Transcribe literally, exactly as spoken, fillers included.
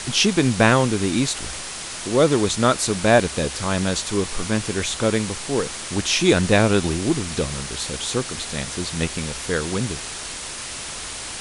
Had she been bound to the eastward? The weather was not so bad at that time as to have prevented her scudding before it, which she undoubtedly would have done under such circumstances, making a fair wind of it.